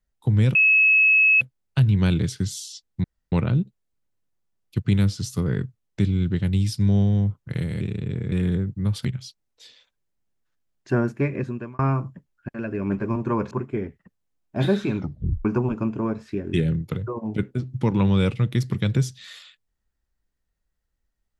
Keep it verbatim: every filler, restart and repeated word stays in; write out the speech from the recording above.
¿Comer animales es moral? ¿Qué opinas esto de, del veganismo? Eh, no sé, opinas. Sabes que es un tema relativamente controversial porque es reciente, ha vuelto muy controversial. Siempre. Pero, Pero es por lo moderno que es, porque antes